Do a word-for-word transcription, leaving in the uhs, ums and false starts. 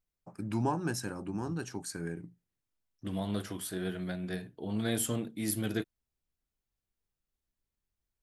Duman mesela. Duman da çok severim. Duman'ı da çok severim ben de. Onun en son İzmir'de